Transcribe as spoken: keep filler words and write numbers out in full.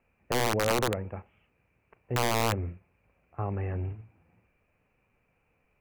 in the world around us. In your name, amen.